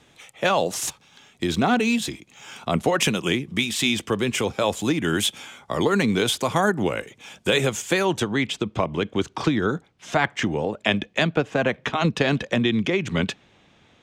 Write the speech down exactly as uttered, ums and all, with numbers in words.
Health is not easy. Unfortunately, B C's provincial health leaders are learning this the hard way. They have failed to reach the public with clear, factual, and empathetic content and engagement